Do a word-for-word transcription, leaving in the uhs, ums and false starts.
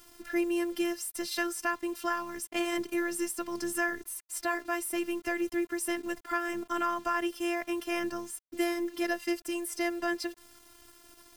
Premium gifts to show-stopping flowers and irresistible desserts. Start by saving thirty-three percent with Prime on all body care and candles. Then get a fifteen stem bunch of